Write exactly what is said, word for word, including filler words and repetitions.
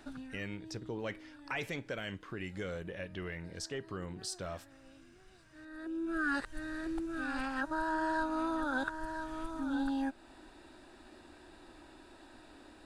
in typical, like, I think that I'm pretty good at doing escape room stuff.